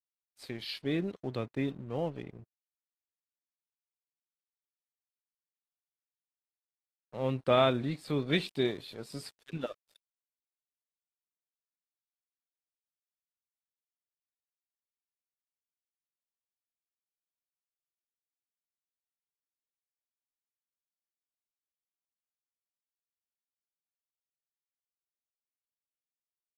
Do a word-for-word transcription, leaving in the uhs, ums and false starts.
C. Schweden oder D. Norwegen? Und da liegst du richtig. Es ist Finnland.